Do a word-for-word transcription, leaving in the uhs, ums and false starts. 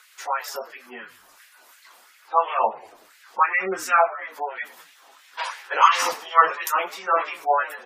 Try something new. Hello, my name is Zachary Boyd, and I was born in nineteen ninety-one